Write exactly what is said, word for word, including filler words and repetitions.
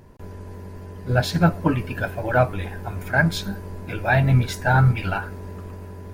La seva política favorable amb França el va enemistar amb Milà.